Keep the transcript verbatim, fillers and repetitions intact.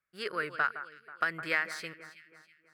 ꯒꯤ ꯑꯣꯏꯕ ꯄꯥꯟꯗ꯭ꯌꯥꯁꯤꯡ